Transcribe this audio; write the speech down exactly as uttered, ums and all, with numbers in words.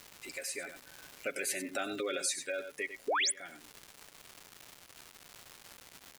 representando a la ciudad de Culiacán.